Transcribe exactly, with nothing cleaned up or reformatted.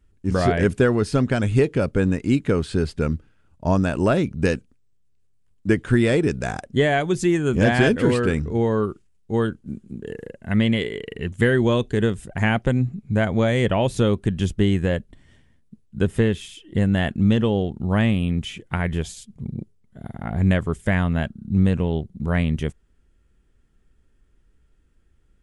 If, right. if there was some kind of hiccup in the ecosystem on that lake that that created that. Yeah, it was either That's that interesting. or, or, or I mean, it, it very well could have happened that way. It also could just be that the fish in that middle range, I just, I never found that middle range of